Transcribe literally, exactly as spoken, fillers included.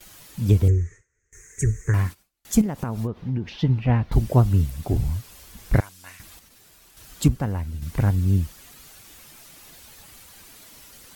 Giờ đây, chúng ta chính là tạo vật được sinh ra thông qua miệng của Brahma. Chúng ta là những Brahmi.